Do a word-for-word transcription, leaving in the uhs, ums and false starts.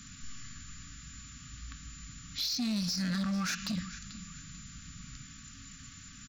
Все единорожки.